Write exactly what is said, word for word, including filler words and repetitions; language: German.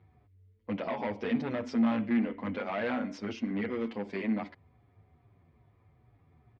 Und auch auf der internationalen Bühne konnte Raya inzwischen mehrere Trophäen nach